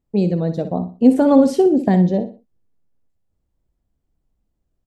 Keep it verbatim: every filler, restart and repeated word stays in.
miydim acaba? İnsan alışır mı sence?